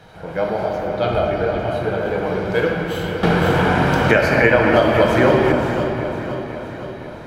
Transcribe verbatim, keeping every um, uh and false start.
Porque vamos a afrontar la primera fase de la Feria Mortentero, que era una actuación